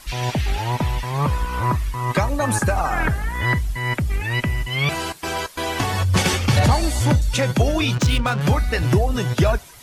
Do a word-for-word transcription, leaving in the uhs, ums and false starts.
Gangnam Style. 성숙해 보이지만 볼 땐 노는 여